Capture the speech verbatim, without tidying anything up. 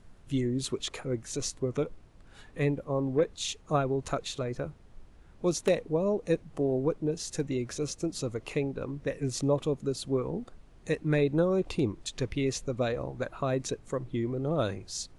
views which coexist with it, and on which I will touch later, was that while it bore witness to the existence of a kingdom that is not of this world, it made no attempt to pierce the veil that hides it from human eyes.